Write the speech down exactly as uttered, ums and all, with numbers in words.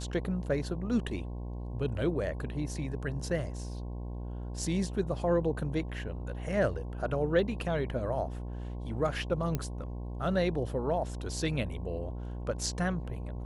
panic-stricken face of Looty, but nowhere could he see the princess. Seized with the horrible conviction that Harelip had already carried her off, he rushed amongst them, unable for wrath to sing any more, but stamping and